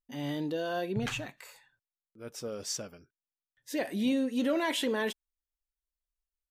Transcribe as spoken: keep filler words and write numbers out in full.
and uh, give me a check. That's a seven. So yeah, you, you don't actually manage